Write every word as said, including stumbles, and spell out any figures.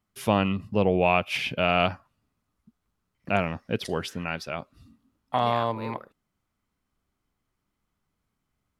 fun little watch. Uh, I don't know. It's worse than Knives Out. Um, yeah,